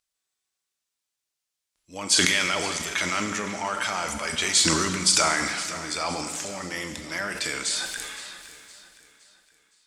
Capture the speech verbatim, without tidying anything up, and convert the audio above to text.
Once again, that was the Conundrum Archive by Jason Rubinstein from his album Four Named Narratives.